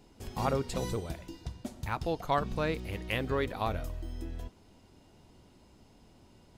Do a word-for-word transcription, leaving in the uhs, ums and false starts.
Auto Tilt-Away, Apple CarPlay and Android Auto.